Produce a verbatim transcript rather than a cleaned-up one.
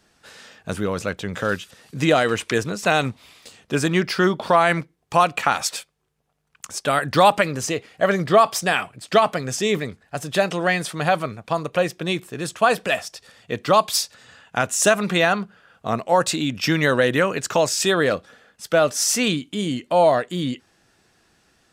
as we always like to encourage the Irish business. And there's a new true crime podcast start dropping this e- everything drops now. It's dropping this evening as the gentle rains from heaven upon the place beneath. It is twice blessed. It drops at seven p.m. on R T E Junior Radio. It's called Serial, spelled C E R E